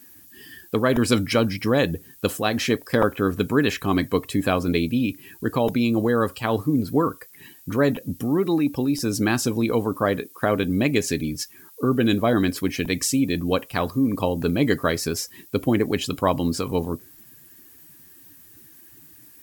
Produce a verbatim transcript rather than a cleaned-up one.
The writers of Judge Dredd, the flagship character of the British comic book two thousand A D, recall being aware of Calhoun's work. Dredd brutally polices massively overcrowded megacities, urban environments which had exceeded what Calhoun called the mega-crisis, the point at which the problems of over...